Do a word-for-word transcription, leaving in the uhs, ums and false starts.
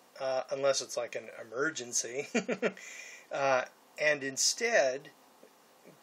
uh, unless it's like an emergency. uh, and instead